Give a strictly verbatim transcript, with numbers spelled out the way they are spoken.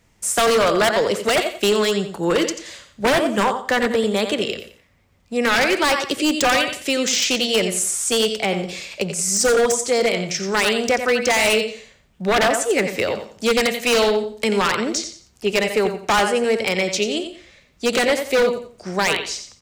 cellular level, if we're feeling good, we're not going to be negative. You know, like if you don't feel shitty and sick and exhausted and drained every day, what else are you going to feel? You're going to feel enlightened. You're going to feel buzzing with energy. You're going to feel great.